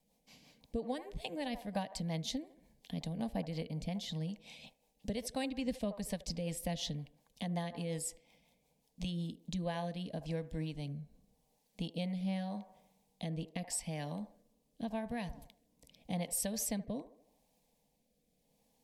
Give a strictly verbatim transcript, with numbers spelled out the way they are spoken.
But one thing that I forgot to mention, I don't know if I did it intentionally, but it's going to be the focus of today's session, and that is the duality of your breathing, the inhale and the exhale of our breath. And it's so simple.